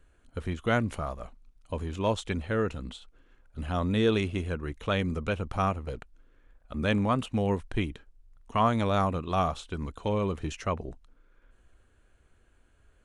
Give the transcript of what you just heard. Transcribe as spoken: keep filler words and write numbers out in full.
of his grandfather, of his lost inheritance, and how nearly he had reclaimed the better part of it, and then once more of Pete, crying aloud at last in the coil of his trouble,